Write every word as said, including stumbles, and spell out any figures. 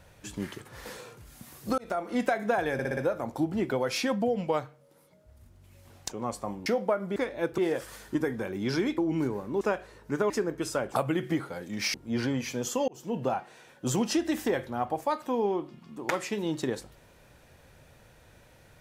Ну и там и так далее, да, там клубника вообще бомба. У нас там еще бомбика, это и так далее. Ежевика уныло. Ну, это для того, чтобы написать облепиха, еще ежевичный соус, ну да. Звучит эффектно, а по факту вообще не интересно.